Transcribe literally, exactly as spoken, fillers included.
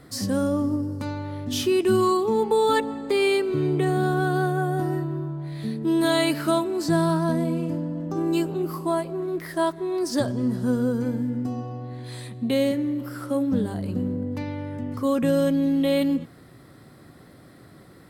Sâu chỉ đủ buốt tim đơn, ngày không dài những khoảnh khắc giận hờn, đêm không lạnh cô đơn nên